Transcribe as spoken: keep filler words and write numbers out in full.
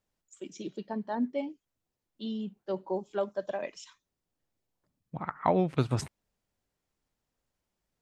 fui, sí, fui cantante y toco flauta traversa. Wow, pues bastante.